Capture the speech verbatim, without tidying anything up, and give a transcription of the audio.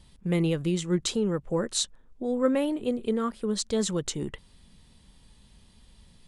Many of these routine reports will remain in innocuous desuetude.